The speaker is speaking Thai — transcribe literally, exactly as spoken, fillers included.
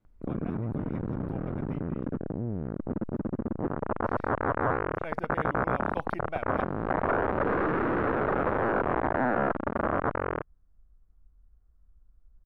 ก่อนหน้านี้ก็ยังทำตัวปกติดีใครจะไปรู้เราเขาคิดแบบนั้น